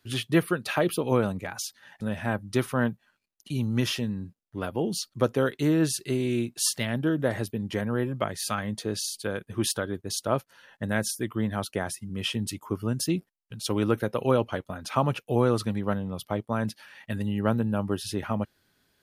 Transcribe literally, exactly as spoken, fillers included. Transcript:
There's different types of oil and gas, and they have different emission levels, but there is a standard that has been generated by scientists uh, who studied this stuff, and that's the greenhouse gas emissions equivalency. And so we looked at the oil pipelines, how much oil is going to be running in those pipelines, and then you run the numbers to see how much